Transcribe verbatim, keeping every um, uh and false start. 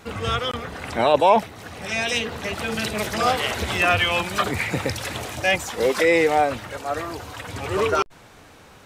Ja, bra. Hej Ali, hej tummen kan du klar? Iya, Rom. Thanks. Okay, man. Maruru. Maruru.